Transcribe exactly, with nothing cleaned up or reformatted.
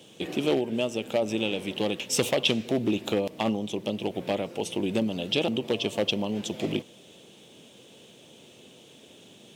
Urmează ca zilele viitoare să facem public anunțul pentru ocuparea postului de manager. După ce facem anunțul public,